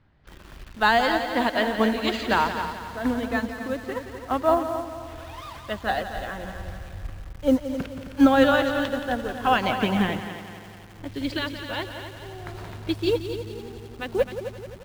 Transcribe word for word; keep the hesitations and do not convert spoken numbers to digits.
Weil der hat eine Runde geschlafen. Das war nur eine ganz kurze, aber besser als die andere. In, in Neudeutsch würde das dann wohl Powernapping heißen. Hast du geschlafen, was? Bis sie? War gut?